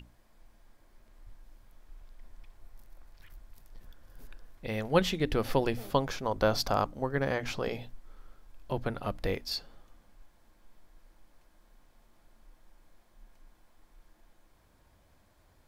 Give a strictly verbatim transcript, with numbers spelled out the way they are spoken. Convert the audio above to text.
And once you get to a fully functional desktop, we're going to actually open updates.